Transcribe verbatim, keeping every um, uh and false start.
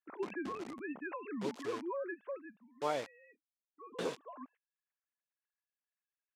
Ok. Ouais.